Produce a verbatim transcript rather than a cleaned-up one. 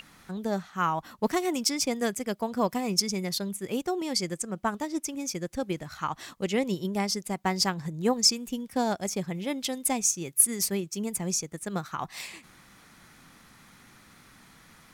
常的好，我看看你之前的这个功课，我看看你之前的生字，诶，都没有写得这么棒，但是今天写得特别的好。我觉得你应该是在班上很用心听课，而且很认真在写字，所以今天才会写得这么好。